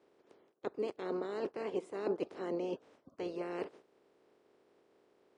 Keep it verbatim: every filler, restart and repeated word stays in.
اپنے اعمال کا حساب دکھانے تیار